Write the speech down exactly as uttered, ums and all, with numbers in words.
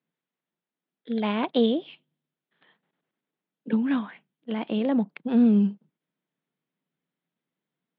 Lá é. Đúng rồi, lá é là một ừm.